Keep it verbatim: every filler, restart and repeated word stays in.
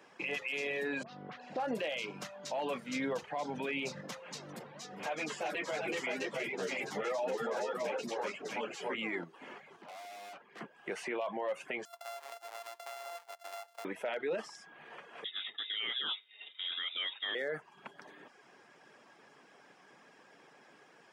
It is Sunday. All of you are probably having Sunday breakfast. Sunday breakfast. We're all making breakfast for you. Uh, you'll see a lot more of things. Really fabulous. Here.